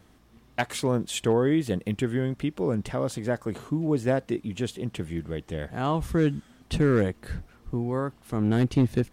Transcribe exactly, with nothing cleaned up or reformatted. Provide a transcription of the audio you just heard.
excellent stories and interviewing people. And tell us exactly who was that that you just interviewed right there. Alfred Turek, who worked from nineteen fifty